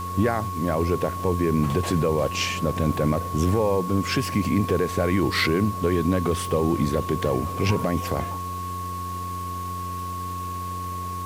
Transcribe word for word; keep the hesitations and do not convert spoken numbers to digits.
ja miał, że tak powiem, decydować na ten temat, zwołałbym wszystkich interesariuszy do jednego stołu i zapytał: proszę Państwa,